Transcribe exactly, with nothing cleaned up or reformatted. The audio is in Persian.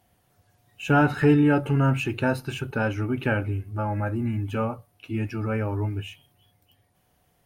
شاید خیلیاتونم شکستشو تجربه کردین و اومدین اینجا که یه جورایی آروم بشین.